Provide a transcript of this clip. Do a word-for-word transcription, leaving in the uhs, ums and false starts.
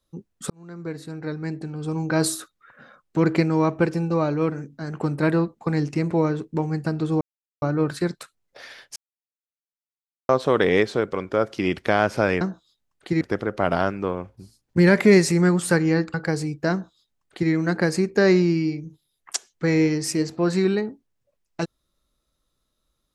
son una inversión realmente, no son un gasto, porque no va perdiendo valor, al contrario, con el tiempo va, va aumentando su valor, ¿cierto? Sobre eso, de pronto adquirir casa, de Ah, adquirir- irte preparando. Mira que sí me gustaría una casita, adquirir una casita y pues si es posible,